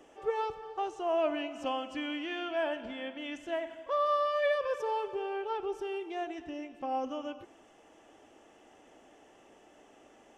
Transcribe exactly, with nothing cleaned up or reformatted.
Breath, a soaring song to you, and hear me say, I am a songbird, I will sing anything, follow the